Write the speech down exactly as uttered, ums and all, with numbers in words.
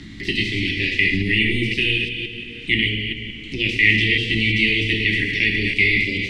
Did you feel like that phase where you moved to, you know, Los Angeles and you deal with a different type of gay culture?